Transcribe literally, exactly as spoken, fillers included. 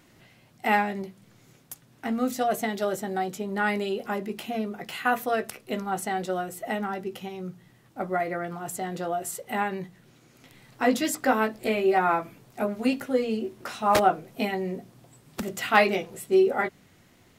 And I moved to Los Angeles in nineteen ninety. I became a Catholic in Los Angeles, and I became a writer in Los Angeles. And I just got a, uh, a weekly column in the Tidings, the art